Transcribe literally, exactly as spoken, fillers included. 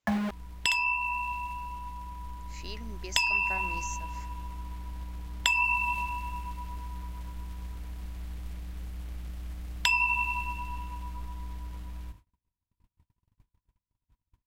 Фильм без компромиссов.